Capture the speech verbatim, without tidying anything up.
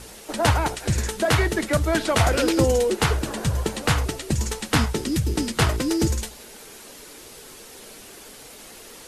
ده جد كان بيشرب حرقتون.